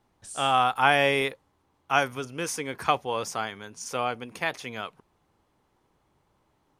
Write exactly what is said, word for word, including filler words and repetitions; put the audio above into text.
Uh, I I was missing a couple assignments, so I've been catching up.